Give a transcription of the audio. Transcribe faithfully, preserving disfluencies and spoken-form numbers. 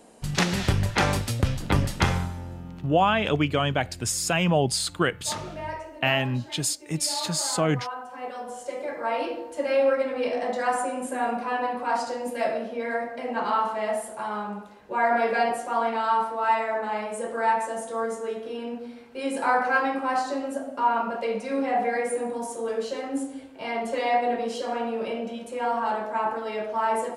Why are we going back to the same old script? And just, it's just so dry. Titled Stick It Right. Today we're going to be addressing some common questions that we hear in the office. Um, why are my vents falling off? Why are my zipper access doors leaking? These are common questions, um, but they do have very simple solutions. And today I'm going to be showing you in detail how to properly apply zipper